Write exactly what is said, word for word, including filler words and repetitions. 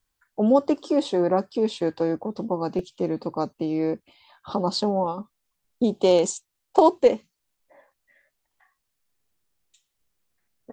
表九州、裏九州という言葉ができてるとかっていう話も聞いて、通って、